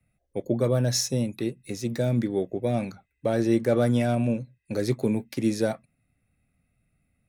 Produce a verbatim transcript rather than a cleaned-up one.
okugabana ssente ezigambibwa okuba nga baazeegabanyaamu nga zikunukkiriza